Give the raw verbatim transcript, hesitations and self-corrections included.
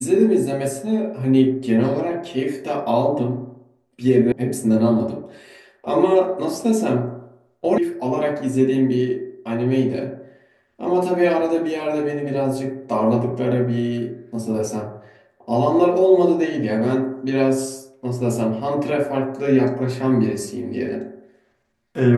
İzledim izlemesine hani genel olarak keyif de aldım. Bir yerden hepsinden almadım. Ama nasıl desem o keyif alarak izlediğim bir animeydi. Ama tabii arada bir yerde beni birazcık darladıkları bir nasıl desem alanlar olmadı değil ya. Ben biraz nasıl desem Hunter'a farklı yaklaşan birisiyim diyelim.